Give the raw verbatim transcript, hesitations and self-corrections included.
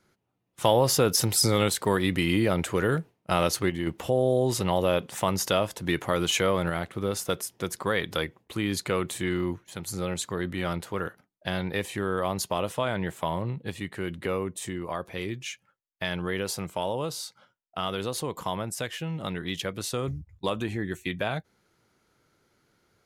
Follow us at Simpsons underscore E B E on Twitter. Uh, that's where we do polls and all that fun stuff to be a part of the show, interact with us. That's that's great. Like, please go to Simpsons underscore E B E on Twitter. And if you're on Spotify on your phone, if you could go to our page and rate us and follow us. Uh, there's also a comment section under each episode. Love to hear your feedback.